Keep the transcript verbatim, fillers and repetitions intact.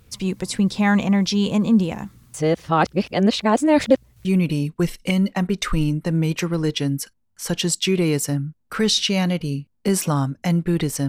dispute between Cairn Energy and India. Unity within and between the major religions such as Judaism, Christianity, Islam, and Buddhism.